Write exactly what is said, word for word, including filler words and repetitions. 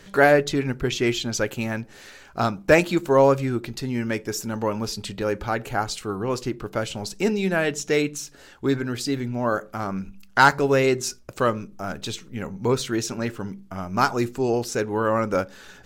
gratitude and appreciation as I can. Um, thank you for all of you who continue to make this the number one listened to daily podcast for real estate professionals in the United States. We've been receiving more um, accolades from uh, just, you know, most recently from uh, Motley Fool said we're one of the